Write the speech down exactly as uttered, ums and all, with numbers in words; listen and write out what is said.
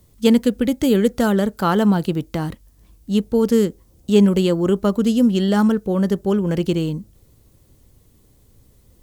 எனக்கு பிடித்த எழுத்தாளர் காலமாகிவிட்டார். இப்போது என்னுடைய ஒரு பகுதியும் இல்லாமல் போனது போல் உணர்கிறேன்.